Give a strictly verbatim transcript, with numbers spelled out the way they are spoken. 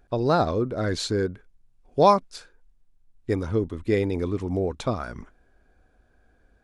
Aloud, I said, "What?" in the hope of gaining a little more time.